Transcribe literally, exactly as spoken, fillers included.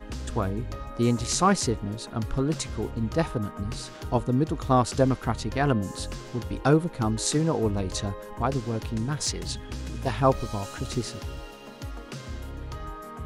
way, the indecisiveness and political indefiniteness of the middle-class democratic elements would be overcome sooner or later by the working masses with the help of our criticism.